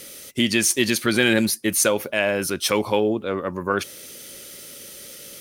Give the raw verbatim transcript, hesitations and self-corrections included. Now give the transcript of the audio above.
he just it just presented him itself as a chokehold, a, a reverse